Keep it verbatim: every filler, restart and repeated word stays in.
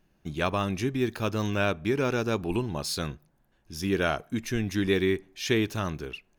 Yabancı bir kadınla bir arada bulunmasın. Zira üçüncüleri şeytandır.